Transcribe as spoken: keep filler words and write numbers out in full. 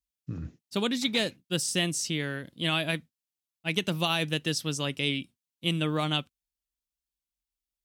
Hmm. So what did you get the sense here? You know, I, I I get the vibe that this was like a in the run up